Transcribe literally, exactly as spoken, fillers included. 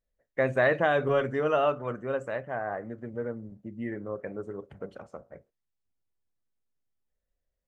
كان ساعتها جوارديولا اه جوارديولا ساعتها ند الميلان كبير ان هو كان نازل واخد مش احسن حاجه.